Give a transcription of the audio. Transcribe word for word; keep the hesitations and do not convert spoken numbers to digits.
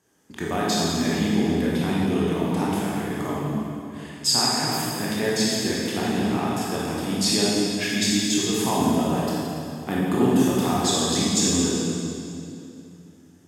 gewaltsamen Erhebungen der Kleinbürger und Handwerker gekommen. Zaghaft erklärt sich der Kleine Rat der Patrizier schließlich zu Reformen bereit. Ein Grundvertrag soll siebzehnhundert